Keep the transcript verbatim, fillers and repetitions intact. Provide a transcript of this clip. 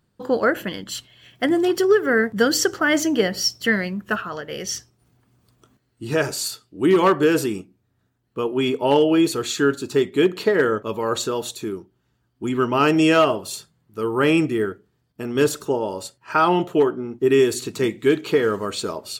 local orphanage, and then they deliver those supplies and gifts during the holidays. Yes, we are busy, but we always are sure to take good care of ourselves too. We remind the elves, the reindeer, and Miss Claus how important it is to take good care of ourselves.